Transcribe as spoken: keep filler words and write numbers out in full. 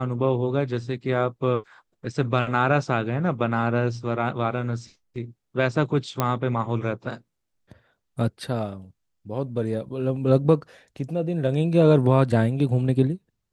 अनुभव होगा, जैसे कि आप जैसे बनारस आ गए ना, बनारस वारा- वाराणसी, वैसा कुछ वहां पे माहौल रहता है। अच्छा, बहुत बढ़िया। लग- लगभग कितना दिन लगेंगे अगर वहाँ जाएंगे घूमने के लिए?